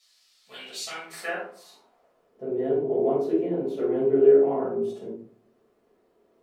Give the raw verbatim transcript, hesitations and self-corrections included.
When the sun sets, the men will once again surrender their arms to